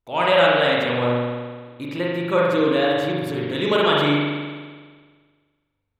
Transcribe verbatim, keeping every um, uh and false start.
कोणें रांदलां हें जेवण? इतलें तिखट जेवल्यार जीब जळटली मरे म्हाजी.